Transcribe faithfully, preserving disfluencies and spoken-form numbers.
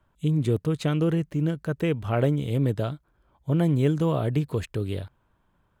ᱤᱧ ᱡᱚᱛᱚ ᱪᱟᱸᱫᱳ ᱨᱮ ᱛᱤᱱᱟᱹᱜ ᱠᱟᱛᱮ ᱵᱷᱟᱲᱟᱧ ᱮᱢ ᱮᱫᱟ ᱚᱱᱟ ᱧᱮᱞ ᱫᱚ ᱟᱹᱰᱤ ᱠᱚᱥᱴᱚ ᱜᱮᱭᱟ ᱾